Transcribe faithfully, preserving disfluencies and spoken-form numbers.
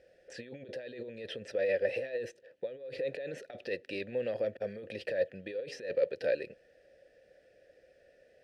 Zur Jugendbeteiligung jetzt schon zwei Jahre her ist, wollen wir euch ein kleines Update geben und auch ein paar Möglichkeiten, wie ihr euch selber beteiligen.